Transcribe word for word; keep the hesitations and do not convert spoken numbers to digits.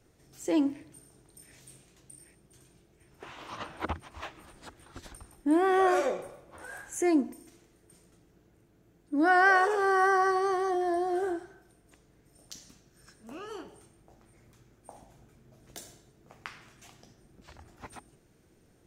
Sing. Ah, sing. Ah.